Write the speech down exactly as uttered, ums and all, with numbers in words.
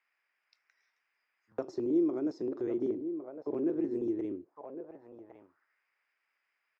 Ddeqs n yimeɣnasen iqbayliyen uɣen abrid n yidrimen.